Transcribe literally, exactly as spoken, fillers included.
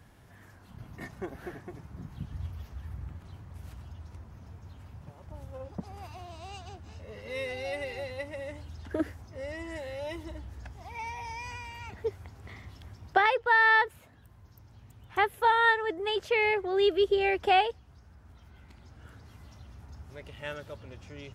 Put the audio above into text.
Bye, Bubs. Have fun with nature. We'll leave you here, okay? Make a hammock up in the tree.